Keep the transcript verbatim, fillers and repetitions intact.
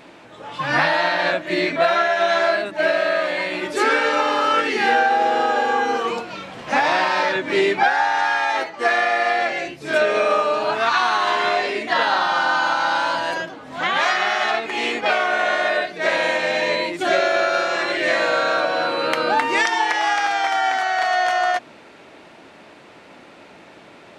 Happy birthday to you. Happy birthday to Haidar. Happy birthday to you. Yeah!